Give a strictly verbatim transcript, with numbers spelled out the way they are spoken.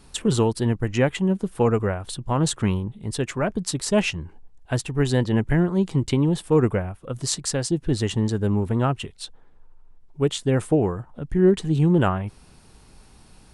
This results in a projection of the photographs upon a screen in such rapid succession as to present an apparently continuous photograph of the successive positions of the moving objects, which therefore appear to the human eye